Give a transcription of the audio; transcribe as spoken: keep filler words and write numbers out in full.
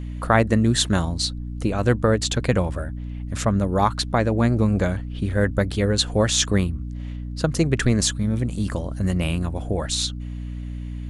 cried the new smells. The other birds took it over, and from the rocks by the Wengunga he heard Bagheera's hoarse scream, something between the scream of an eagle and the neighing of a horse.